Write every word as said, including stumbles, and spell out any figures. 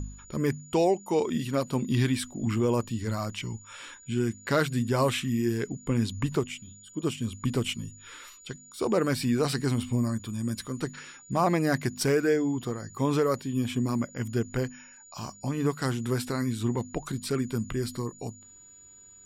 Tam je toľko ich na tom ihrisku, už veľa tých hráčov, že každý ďalší je úplne zbytočný, skutočne zbytočný. Čak zoberme si, zase keď sme spomínali to Nemecko, tak máme nejaké cé dé ú, ktorá je konzervatívnejšie, máme ef dé pé a oni dokážu dve strany zhruba pokryť celý ten priestor od